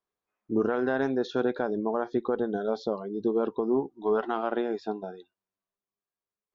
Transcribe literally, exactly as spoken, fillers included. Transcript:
Lurraldearen desoreka demografikoaren arazoa gainditu beharko du gobernagarria izan dadin.